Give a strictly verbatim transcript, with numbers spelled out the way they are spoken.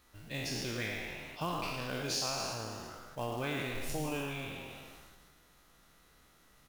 into the ring, honking an oversized horn while waving fallen